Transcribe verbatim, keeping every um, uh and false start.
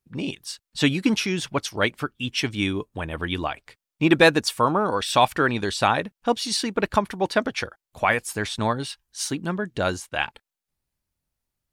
needs, so you can choose what's right for each of you whenever you like. Need a bed that's firmer or softer on either side? Helps you sleep at a comfortable temperature. Quiets their snores? Sleep Number does that.